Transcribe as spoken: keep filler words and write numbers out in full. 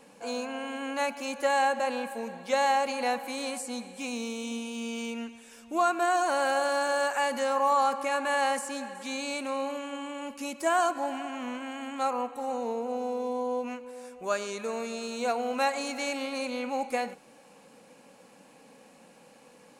إن كتاب الفجار لفي سجين وما أدراك ما سجين كتاب مرقوم ويل يومئذ للمكذبين